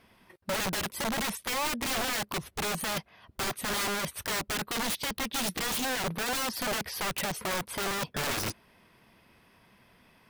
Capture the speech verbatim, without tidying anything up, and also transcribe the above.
Na Brce bude stejně drahé jako v Praze. Placená městská parkoviště totiž zdraží na dvojnásobek současné ceny.